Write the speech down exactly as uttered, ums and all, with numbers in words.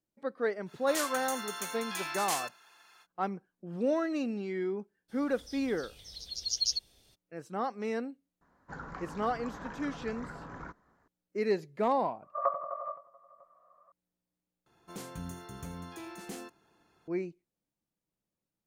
hypocrite and play around with the things of God. I'm warning you who to fear. And it's not men. It's not institutions. It is God. We